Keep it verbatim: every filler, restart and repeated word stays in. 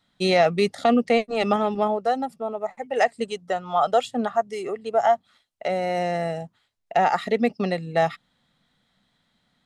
هي بيتخانوا تاني. ما هو ما هو ده نفس ما انا بحب الاكل جدا، ما اقدرش ان حد يقول لي بقى آه، احرمك من ال